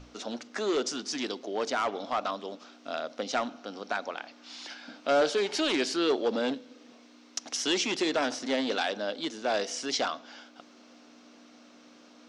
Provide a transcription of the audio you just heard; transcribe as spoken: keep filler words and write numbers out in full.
从各自自己的国家文化当中，呃，本乡本族带过来，呃，所以这也是我们持续这一段时间以来呢，一直在思想。